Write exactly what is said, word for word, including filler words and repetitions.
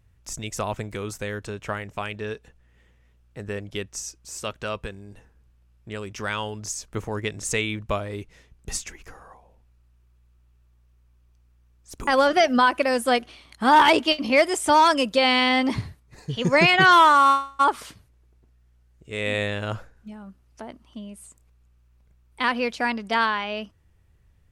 sneaks off and goes there to try and find it, and then gets sucked up and nearly drowns before getting saved by Mystery Girl. Spooky. I love that Makoto's like, ah, oh, you can hear the song again. He ran off. Yeah. Yeah, but he's out here trying to die.